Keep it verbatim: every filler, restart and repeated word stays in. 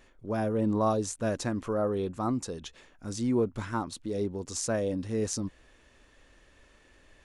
wherein lies their temporary advantage, as you would perhaps be able to say and hear some